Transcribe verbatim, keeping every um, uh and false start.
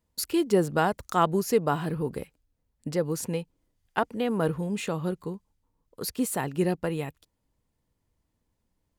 اس کے جذبات قابو سے باہر ہو گئے جب اس نے اپنے مرحوم شوہر کو اس کی سالگرہ پر یاد کیا۔